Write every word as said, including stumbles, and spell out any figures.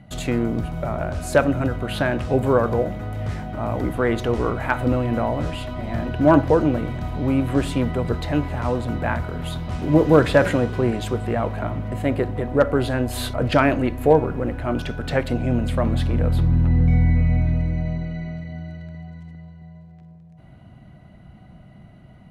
To uh, seven hundred percent over our goal. Uh, we've raised over half a million dollars, and more importantly, we've received over ten thousand backers. We're, we're exceptionally pleased with the outcome. I think it, it represents a giant leap forward when it comes to protecting humans from mosquitoes.